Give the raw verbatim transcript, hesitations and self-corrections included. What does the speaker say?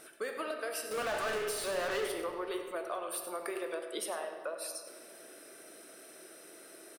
Võib-olla peaksid mõned valitsuse ja Riigikogu liikmed alustama kõigepealt iseendast.